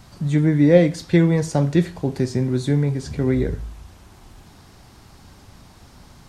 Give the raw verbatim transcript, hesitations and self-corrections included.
Duvivier experienced some difficulties in resuming his career.